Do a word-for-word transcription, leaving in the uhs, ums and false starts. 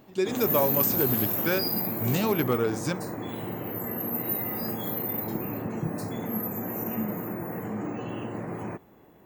Lerin de dağılmasıyla birlikte neoliberalizm